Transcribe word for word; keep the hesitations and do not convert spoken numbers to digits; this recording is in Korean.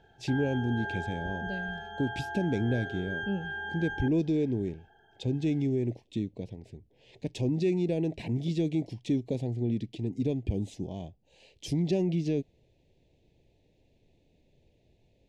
질문한 분이 계세요. 네. 그 비슷한 맥락이에요. 음. 근데 블러드 앤 오일, 전쟁 이후에는 국제유가 상승. 그러니까 전쟁이라는 단기적인 국제유가 상승을 일으키는 이런 변수와 중장기적